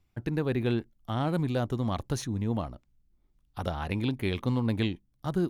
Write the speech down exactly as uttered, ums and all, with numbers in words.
പാട്ടിന്റെ വരികൾ ആഴമില്ലാത്തതും അർത്ഥശൂന്യവുമാണ്. അത് ആരെങ്കിലും കേൾക്കുന്നുണ്ടെങ്കിൽ അത്